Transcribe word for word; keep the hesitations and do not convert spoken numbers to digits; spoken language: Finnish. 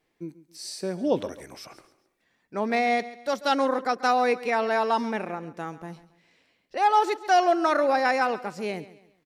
se huoltorakennus on? No mee tosta nurkalta oikealle ja Lammenrantaan päin. Siellä on sitten ollut norua ja jalkasien.